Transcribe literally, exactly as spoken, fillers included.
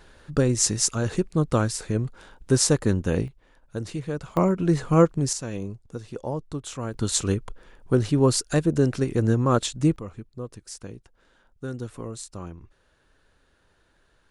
basis, I hypnotized him the second day, and he had hardly heard me saying that he ought to try to sleep when he was evidently in a much deeper hypnotic state than the first time.